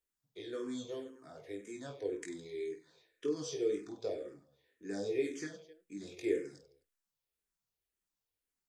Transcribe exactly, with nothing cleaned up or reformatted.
Él no vino a Argentina porque todos se lo disputaban, la derecha y la izquierda.